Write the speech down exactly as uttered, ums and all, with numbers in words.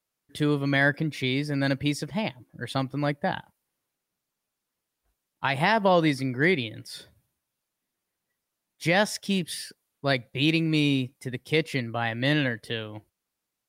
two of American cheese and then a piece of ham or something like that. I have all these ingredients. Jess keeps like beating me to the kitchen by a minute or two